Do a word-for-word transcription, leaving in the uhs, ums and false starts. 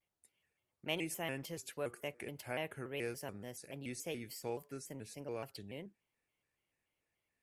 Many scientists work their entire careers on this, and you say you've solved this in a single afternoon?